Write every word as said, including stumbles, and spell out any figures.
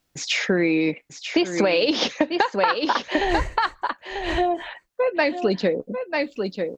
It's true. It's true. This week. This week. But mostly true. But mostly true.